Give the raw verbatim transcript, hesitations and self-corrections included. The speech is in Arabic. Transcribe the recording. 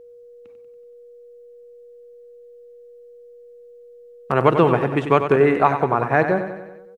انا برضو ما بحبش برضو ايه احكم على حاجه